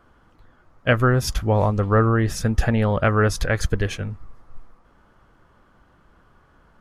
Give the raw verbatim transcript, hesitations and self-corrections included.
Everest while on the Rotary Centennial Everest Expedition.